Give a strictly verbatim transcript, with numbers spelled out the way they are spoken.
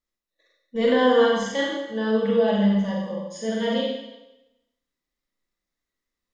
Dena doan zen nauruarrentzako, zergarik?